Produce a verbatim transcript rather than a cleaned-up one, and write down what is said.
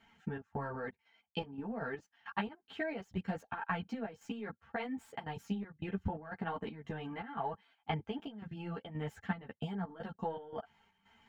move forward in yours. I am curious because I, I do, I see your prints and I see your beautiful work and all that you're doing now, and thinking of you in this kind of analytical